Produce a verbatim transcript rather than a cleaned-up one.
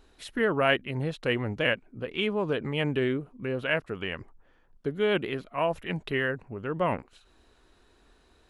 Shakespeare writes in his statement that the evil that men do lives after them. The good is oft interred with their bones.